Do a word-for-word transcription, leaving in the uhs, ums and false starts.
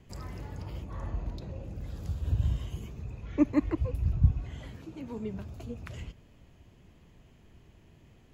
Ibu mi bakit.